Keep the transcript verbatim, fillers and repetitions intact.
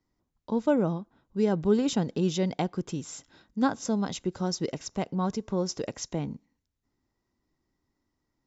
overall we are bullish on Asian equities not so much because we expect multiples to expand